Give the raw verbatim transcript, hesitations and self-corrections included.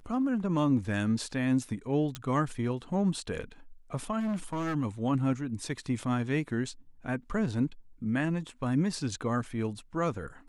Prominent among them stands the old Garfield homestead, a fine farm of one hundred sixty-five acres, at present managed by Missus Garfield's brother.